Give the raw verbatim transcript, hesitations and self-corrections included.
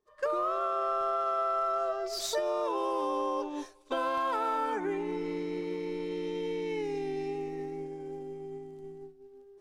gone so far in.